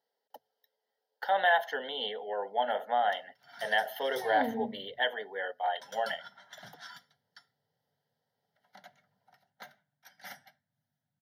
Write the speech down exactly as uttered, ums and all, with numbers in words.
Come after me or one of mine, and that photograph will be everywhere by morning.